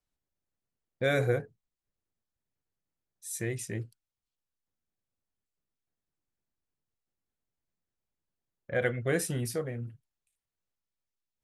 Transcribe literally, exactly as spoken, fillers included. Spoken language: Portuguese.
Aham, sei, sei. Era alguma coisa assim, isso eu lembro.